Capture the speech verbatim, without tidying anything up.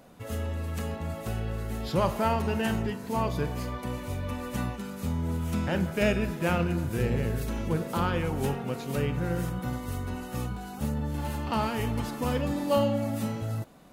So I found an empty closet and bedded down in there. When I awoke much later, I was quite alone.